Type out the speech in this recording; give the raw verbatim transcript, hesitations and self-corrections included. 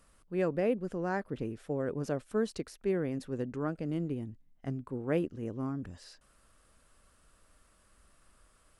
We obeyed with alacrity, for it was our first experience with a drunken Indian, and greatly alarmed us.